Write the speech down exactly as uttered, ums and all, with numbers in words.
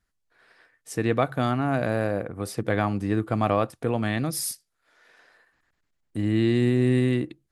Seria bacana é, você pegar um dia do camarote, pelo menos, e